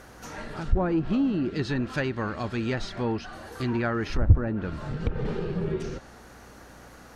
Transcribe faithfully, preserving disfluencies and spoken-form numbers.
and why he is in favour of a yes vote in the Irish referendum.